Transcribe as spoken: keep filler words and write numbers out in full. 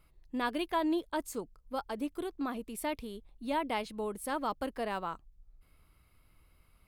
नागरिकांनी अचूक व अधिकृत माहितीसाठी या डॅशबोर्डचा वापर करावा.